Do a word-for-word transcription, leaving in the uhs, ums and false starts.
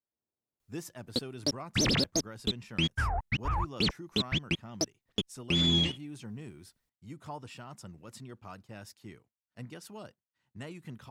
This episode is brought to you by Progressive Insurance. Whether you love true crime or comedy, celebrity interviews or news, you call the shots on what's in your podcast queue. And guess what? Now you can call